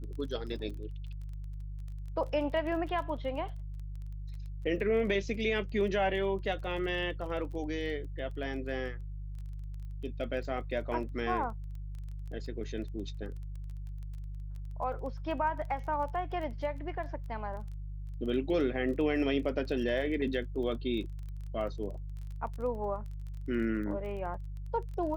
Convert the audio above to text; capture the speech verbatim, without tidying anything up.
को जाने देंगे। तो इंटरव्यू में क्या पूछेंगे? इंटरव्यू में बेसिकली आप क्यों जा रहे हो, क्या काम है, कहाँ रुकोगे, क्या प्लान्स हैं, कितना पैसा आपके अकाउंट में है, अच्छा ऐसे क्वेश्चंस पूछते हैं। और उसके बाद ऐसा होता है कि रिजेक्ट भी कर सकते हैं हमारा? तो बिल्कुल हैंड टू हैंड वहीं पता चल जाएगा कि रिजेक्ट हुआ कि पास हुआ, अप्रूव हुआ। हम्म अरे यार, तो टू